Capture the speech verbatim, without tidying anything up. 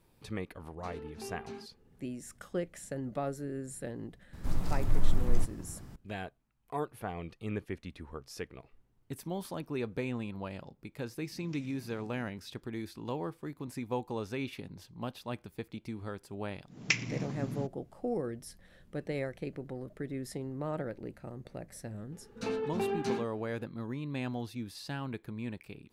to make a variety of sounds. These clicks and buzzes and high-pitched noises that aren't found in the fifty-two hertz signal. It's most likely a baleen whale because they seem to use their larynx to produce lower frequency vocalizations, much like the fifty-two hertz whale. They don't have vocal cords, but they are capable of producing moderately complex sounds. Most people are aware that marine mammals use sound to communicate,